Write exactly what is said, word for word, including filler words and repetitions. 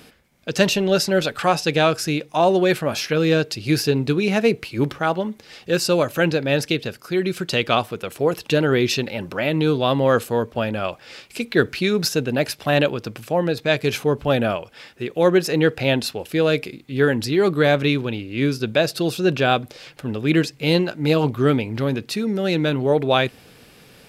Attention listeners across the galaxy, all the way from Australia to Houston, do we have a pube problem? If so, our friends at Manscaped have cleared you for takeoff with their fourth generation and brand new Lawnmower four point oh. Kick your pubes to the next planet with the Performance Package four point oh. The orbits in your pants will feel like you're in zero gravity when you use the best tools for the job from the leaders in male grooming. Join the two million men worldwide